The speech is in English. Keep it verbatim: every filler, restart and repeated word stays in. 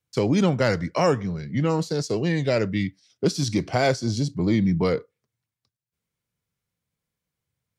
So we don't got to be arguing. You know what I'm saying? So we ain't got to be, let's just get past this. Just believe me. But